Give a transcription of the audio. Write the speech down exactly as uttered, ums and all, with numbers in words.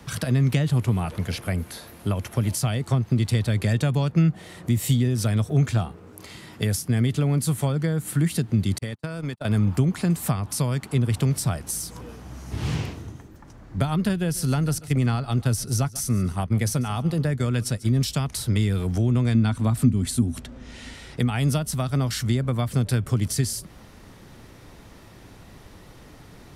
einen Geldautomaten gesprengt. Laut Polizei konnten die Täter Geld erbeuten, wie viel sei noch unklar. Ersten Ermittlungen zufolge flüchteten die Täter mit einem dunklen Fahrzeug in Richtung Zeitz. Beamte des Landeskriminalamtes Sachsen haben gestern Abend in der Görlitzer Innenstadt mehrere Wohnungen nach Waffen durchsucht. Im Einsatz waren auch schwer bewaffnete Polizisten.